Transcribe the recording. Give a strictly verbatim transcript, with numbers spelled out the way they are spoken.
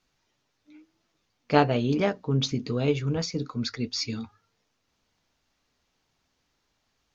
Cada illa constitueix una circumscripció.